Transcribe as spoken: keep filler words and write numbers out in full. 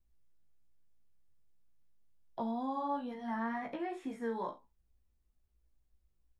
哦，原来，因为其实我